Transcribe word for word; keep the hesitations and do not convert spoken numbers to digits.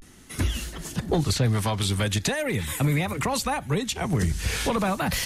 Well, the same if I was a vegetarian. I mean, we haven't crossed that bridge, have we? What about that?